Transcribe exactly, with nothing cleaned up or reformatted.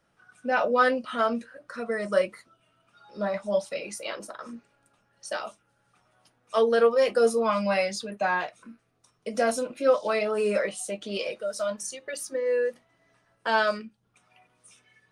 that one pump covered like my whole face and some. So a little bit goes a long ways with that. It doesn't feel oily or sticky. It goes on super smooth. Um,